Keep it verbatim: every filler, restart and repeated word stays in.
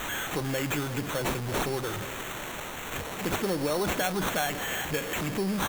for major depressive disorder. It's been a well-established fact that people who